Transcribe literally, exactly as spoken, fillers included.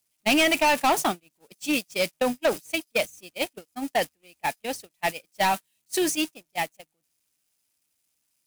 နိုင်ငံတကာခေါင်းဆောင်တွေကိုအကြီးအကျယ်တုံ့လှုပ်စိတ်ပြက်စေတယ်လို့သုံးသပ်သူတွေကပြောဆိုထားတဲ့အကြောင်းစူးစီးတင်ပြချက်ကို